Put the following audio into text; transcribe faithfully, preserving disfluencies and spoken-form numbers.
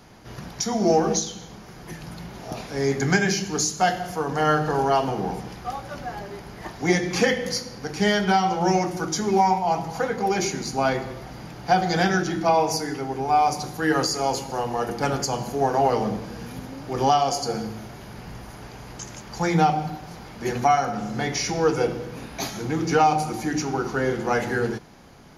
two wars, uh, a diminished respect for America around the world. We had kicked the can down the road for too long on critical issues like having an energy policy that would allow us to free ourselves from our dependence on foreign oil and would allow us to clean up the environment and make sure that the new jobs of the future were created right here.